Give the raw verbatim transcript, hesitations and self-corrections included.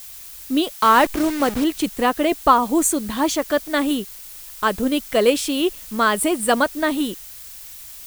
मी art रूममधील चित्राकडे पाहूसुद्धा शकत नाही. आधुनिक कलेशी माझे जमत नाही.